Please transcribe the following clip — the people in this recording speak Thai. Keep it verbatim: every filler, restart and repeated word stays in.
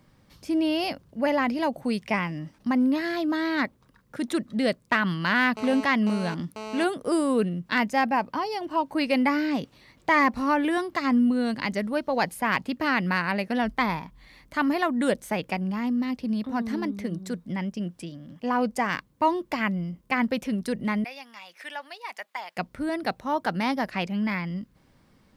ทีนี้เวลาที่เราคุยกันมันง่ายมากคือจุดเดือดต่ำมากเรื่องการเมืองเรื่องอื่นอาจจะแบบเอ้ายังพอคุยกันได้แต่พอเรื่องการเมืองอาจจะด้วยประวัติศาสตร์ที่ผ่านมาอะไรก็แล้วแต่ทำให้เราเดือดใส่กันง่ายมากทีนี้พอถ้ามันถึงจุดนั้นจริงๆเราจะป้องกันการไปถึงจุดนั้นได้ยังไงคือเราไม่อยากจะแตกกับเพื่อนกับพ่อกับแม่กับใครทั้งนั้น